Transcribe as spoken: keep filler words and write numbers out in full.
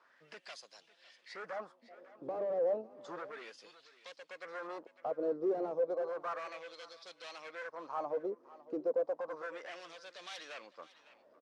ধিক্কার ধান, সেই ধান বারো আনা ধান ঝরে পড়ে গেছে। কত কত জমি আপনার দুই আনা হবে, কত বারো আনা হবে, কত চোদ্দ আনা হবে, এরকম ধান হবে। কিন্তু কত কত জমি এমন হচ্ছে মারি যার মতন।